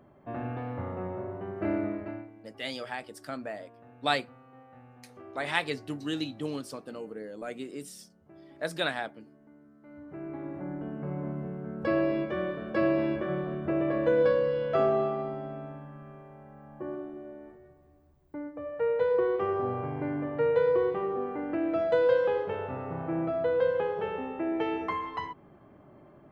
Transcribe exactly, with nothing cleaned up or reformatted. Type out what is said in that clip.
Nathaniel Hackett's comeback. Like, like Hackett's do, really doing something over there. Like, it, it's that's gonna happen.